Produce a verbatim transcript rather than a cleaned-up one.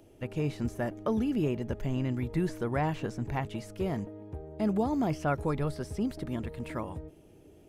medications that alleviated the pain and reduced the rashes and patchy skin. And while my sarcoidosis seems to be under control,